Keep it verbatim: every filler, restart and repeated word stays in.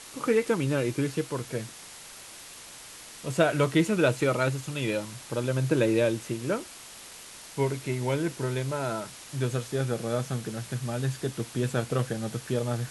Cogería caminar y te voy a decir por qué. O sea, lo que dices de las ciudades reales es una idea. Probablemente la idea del siglo. Porque igual el problema de usar sillas de ruedas, aunque no estés mal, es que tus pies se atrofian, no tus piernas